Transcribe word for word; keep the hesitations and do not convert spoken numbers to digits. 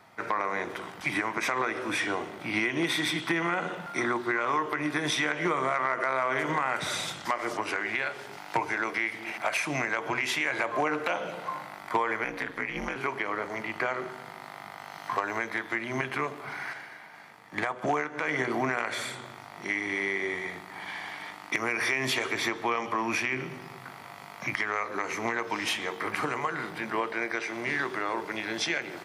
el Parlamento y se va a empezar la discusión. Y en ese sistema el operador penitenciario agarra cada vez más, más responsabilidad, porque lo que asume la policía es la puerta, probablemente el perímetro, que ahora es militar, probablemente el perímetro, la puerta y algunas eh, emergencias que se puedan producir y que lo, lo asume la policía. Pero todo lo demás lo va a tener que asumir el operador penitenciario.